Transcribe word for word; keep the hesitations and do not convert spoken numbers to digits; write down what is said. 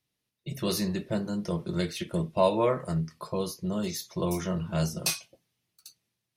It was independent of electrical power and caused no explosion hazard.